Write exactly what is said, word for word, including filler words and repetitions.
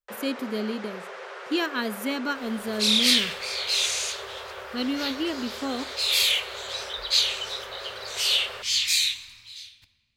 said to the leaders, "Here are Zebah and Zalmunna. When we were here before,